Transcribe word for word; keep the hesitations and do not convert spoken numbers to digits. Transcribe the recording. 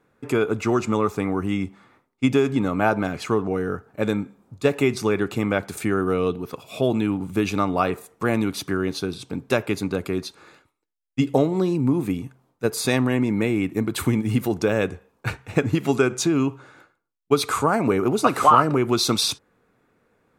like a, a George Miller thing where he he did, you know, Mad Max, Road Warrior, and then decades later came back to Fury Road with a whole new vision on life, brand new experiences. It's been decades and decades. The only movie that Sam Raimi made in between The Evil Dead and Evil Dead two was Crime Wave. It wasn't like Crime Wave was some